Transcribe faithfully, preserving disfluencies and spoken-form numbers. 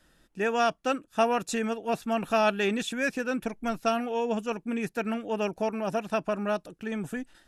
Lewapdan habarçymyz Osman Harleyni Şwesiýadan Türkmenistanyň Owçylyk ministriniň odal koordinator Tapar Murat Iklimowy